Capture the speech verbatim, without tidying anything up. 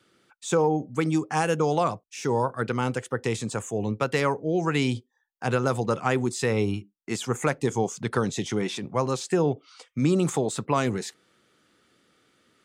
So when you add it all up, sure, our demand expectations have fallen, but they are already at a level that I would say is reflective of the current situation. Well, there's still meaningful supply risk.